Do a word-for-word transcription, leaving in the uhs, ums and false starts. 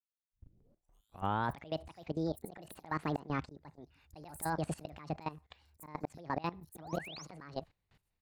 O, takový věc, takový lidí, jako se pro vás najde nějaký uplatnění. Teď jde o to, jestli si vy dokážete uh, ve své hlavě, nebo vy si dokážete zvážit,